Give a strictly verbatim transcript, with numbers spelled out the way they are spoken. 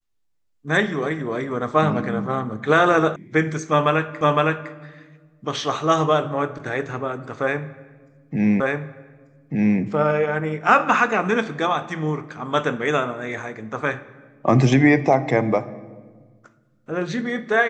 ايوه ايوه ايوه، انا فاهمك انا مم. فاهمك. لا لا لا، بنت اسمها ملك، اسمها ملك. بشرح لها بقى المواد بتاعتها بقى، انت فاهم. مم. فاهم. مم. فيعني اهم حاجه عندنا في الجامعه التيم وورك عامه، بعيدا عن اي حاجه، انت فاهم. اه، انت الجي بي اي بتاعك كام بقى؟ انا الجي بي اي بتاعي